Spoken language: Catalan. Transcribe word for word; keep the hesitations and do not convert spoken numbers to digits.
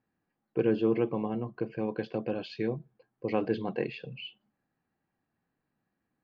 Però jo us recomano que feu aquesta operació vosaltres mateixos.